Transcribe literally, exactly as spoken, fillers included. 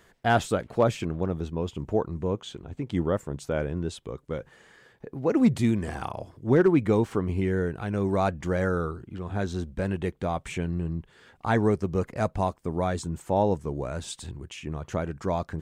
asked that question in one of his most important books, and I think you referenced that in this book. But what do we do now? Where do we go from here? And I know Rod Dreher, you know, has his Benedict option, and I wrote the book Epoch: The Rise and Fall of the West, in which, you know, I try to draw conclusions